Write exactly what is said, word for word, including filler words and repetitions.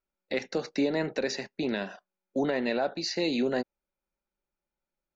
Estos tienen tres espinas, una en el ápice y una en